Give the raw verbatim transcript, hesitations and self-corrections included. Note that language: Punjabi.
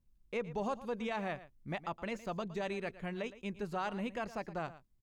ਇਹ ਬਹੁਤ ਵਧੀਆ ਹੈ! ਮੈਂ ਆਪਣੇ ਸਬਕ ਜਾਰੀ ਰੱਖਣ ਲਈ ਇੰਤਜ਼ਾਰ ਨਹੀਂ ਕਰ ਸਕਦਾ।